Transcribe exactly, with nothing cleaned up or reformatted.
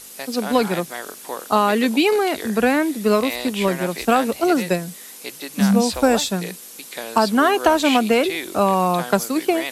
за блогеров. А любимый бренд белорусских блогеров сразу эл эс бэ. Slow Fashion. Одна и та же модель э, косухи